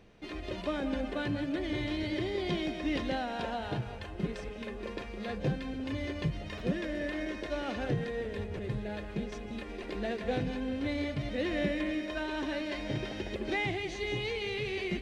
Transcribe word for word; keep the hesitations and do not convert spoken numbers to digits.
बन बन में दिला किसकी लगन में फिरता है, दिला किसकी लगन में फिरता है। वहशी